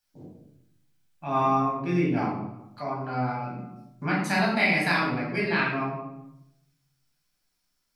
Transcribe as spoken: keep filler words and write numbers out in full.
Ờ, cái gì nhở? Còn uh, matcha latte hay sao nhỉ? Mày có biết làm không?